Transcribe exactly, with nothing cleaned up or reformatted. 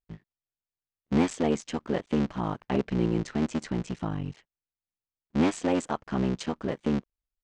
Nestlé's chocolate theme park opening in twenty twenty-five. Nestlé's upcoming chocolate theme